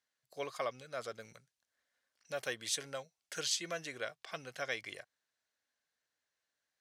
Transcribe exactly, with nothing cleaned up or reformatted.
Call खालामनो नाजादोंमोन, नाथाय बिसोरनाव थोरसि मानजिग्रा फाननो थाखाय गैया।